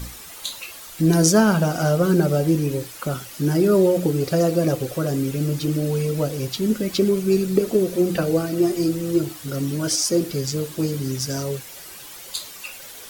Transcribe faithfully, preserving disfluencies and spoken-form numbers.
Nazaala abaana babiri bokka naye owookubiri tayagala kukola mirimu gimuweebwa ekintu ekimuviiriddeko okuntawaanya ennyo nga muwa ssente ez'okwebezaawo.